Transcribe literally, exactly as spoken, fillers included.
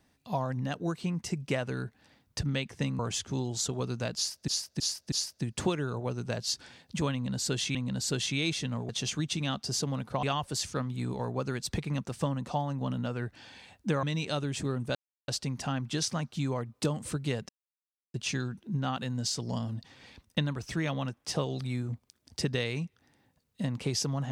are networking together to make things for our schools. So whether that's this, this, this through Twitter, or whether that's joining an associating an association, or just reaching out to someone across the office from you, or whether it's picking up the phone and calling one another, there are many others who are investing time just like you are. Don't forget that you're not in this alone. And number three, I want to tell you today, in case someone